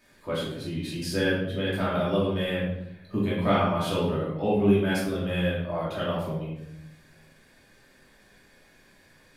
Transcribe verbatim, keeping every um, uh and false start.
Question, because she she said she made a comment, "I love a man who can cry on my shoulder. Overly masculine men are a turn off for me."